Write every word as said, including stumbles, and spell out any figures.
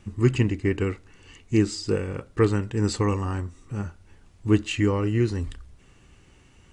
which indicator is uh, present in the soda lime uh, which you are using.